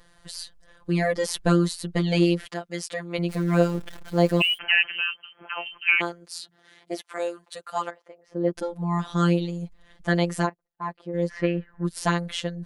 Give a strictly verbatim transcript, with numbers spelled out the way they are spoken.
We are disposed to believe that Mister Minigarode, like all hands, is prone to color things a little more highly than exact accuracy would sanction.